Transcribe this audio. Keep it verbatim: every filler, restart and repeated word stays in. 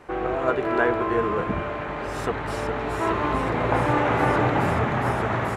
हर एक लाइव को दिया हुआ है सब सब सब